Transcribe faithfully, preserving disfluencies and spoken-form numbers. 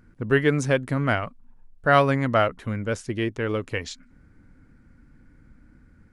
The brigands had come out, prowling about to investigate their location.